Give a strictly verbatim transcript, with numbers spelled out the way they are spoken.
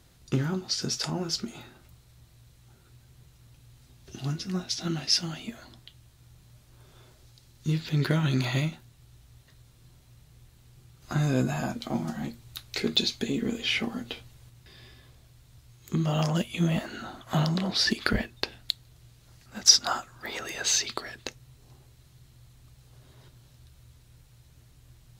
You're almost as tall as me. When's the last time I saw you? You've been growing, hey? Either that, or I could just be really short. But I'll let you in on a little secret that's not really a secret.